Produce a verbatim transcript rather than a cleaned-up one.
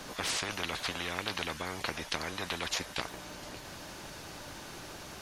Ha sede la filiale della Banca d'Italia della città.